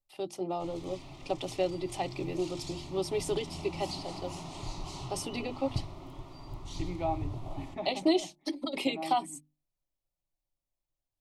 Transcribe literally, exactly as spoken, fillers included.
vierzehn war oder so. Ich glaube, das wäre so die Zeit gewesen, wo es mich, wo es mich so richtig gecatcht hätte. Hast du die geguckt? Eben gar nicht. Echt nicht? Okay, krass.